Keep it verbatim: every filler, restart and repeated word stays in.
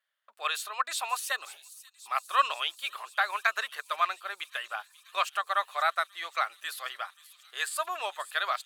ପରିଶ୍ରମଟି ସମସ୍ୟା ନୁହେଁ, ମାତ୍ର ନଈକି ଘଣ୍ଟା ଘଣ୍ଟା ଧରି କ୍ଷେତମାନଙ୍କରେ ବିତାଇବା, କଷ୍ଟକର ଖରା ତାତି ଓ କ୍ଳାନ୍ତି ସହିବା, ଏସବୁ ମୋ ପକ୍ଷରେ ବାସ୍ତବ